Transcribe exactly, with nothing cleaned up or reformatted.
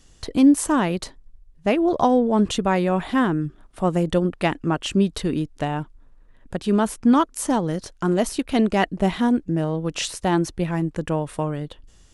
Inside, they will all want to buy your ham, for they don't get much meat to eat there. But you must not sell it unless you can get the hand mill which stands behind the door for it.